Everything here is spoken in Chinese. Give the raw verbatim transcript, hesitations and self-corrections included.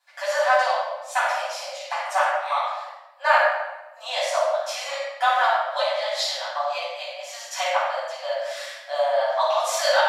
可是他就上前线去打仗哈。那你也熟了，其实刚刚我也认识了哦，也也也是采访了这个呃好多次了